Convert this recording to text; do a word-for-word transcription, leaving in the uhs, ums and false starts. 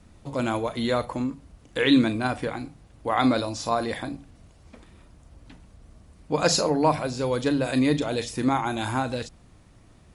وفقنا وإياكم علما نافعا وعملا صالحا، وأسأل الله عز وجل أن يجعل اجتماعنا هذا